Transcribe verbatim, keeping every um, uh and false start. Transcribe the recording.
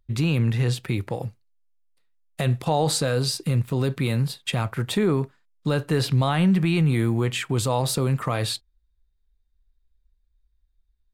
redeemed his people. And Paul says in Philippians chapter two, let this mind be in you, which was also in Christ